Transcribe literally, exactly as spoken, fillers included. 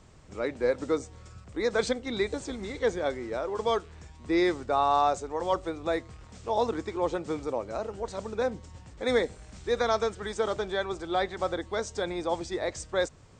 right there because Priyadarshan की latest film ये कैसे आ गई यार? What about Devdas and what about films like you know, all the Hrithik Roshan films and all? यार, what's happened to them? Anyway, Dedanathan's producer Ratan Jain was delighted by the request and he's obviously expressed